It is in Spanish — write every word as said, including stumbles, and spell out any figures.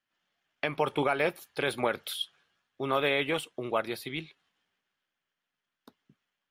En Portugalete tres muertos, uno de ellos un guardia civil.